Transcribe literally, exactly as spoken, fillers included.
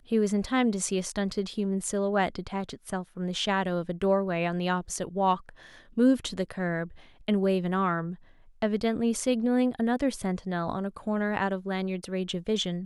He was in time to see a stunted human silhouette detach itself from the shadow of a doorway on the opposite walk, move to the curb, and wave an arm, evidently signaling another sentinel on a corner out of Lanyard's range of vision.